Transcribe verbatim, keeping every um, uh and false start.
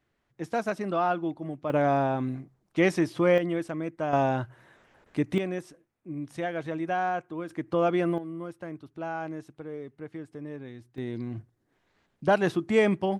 ¿Estás haciendo algo como para mm, que ese sueño, esa meta que tienes mm, se haga realidad o es que todavía no, no está en tus planes, pre- prefieres tener este, mm, darle su tiempo